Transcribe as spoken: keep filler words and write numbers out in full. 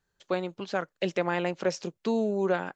pueden impulsar el tema de la infraestructura,